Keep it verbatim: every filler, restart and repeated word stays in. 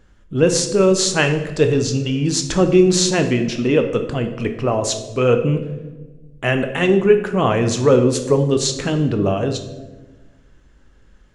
Lester sank to his knees, tugging savagely at the tightly clasped burden, and angry cries rose from the scandalized